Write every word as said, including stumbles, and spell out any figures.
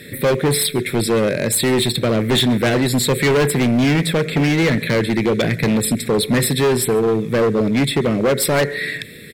Focus, which was a, a series just about our vision and values. And so if you're relatively new to our community, I encourage you to go back and listen to those messages. They're all available on YouTube, on our website.